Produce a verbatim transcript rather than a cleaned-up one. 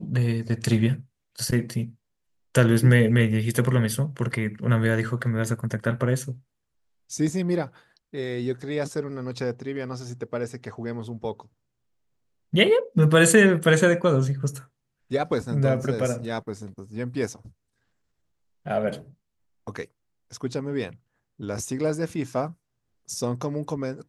de, de trivia. Entonces, sí, tal vez me, me dijiste por lo mismo, porque una amiga dijo que me vas a contactar para eso. Sí, sí, mira, eh, yo quería hacer una noche de trivia, no sé si te parece que juguemos un poco. Ya, ya, me parece, me parece adecuado, sí, justo. Ya pues Andaba entonces, preparado. ya pues entonces, yo empiezo. A ver. Ok, escúchame bien. Las siglas de FIFA son como un, come-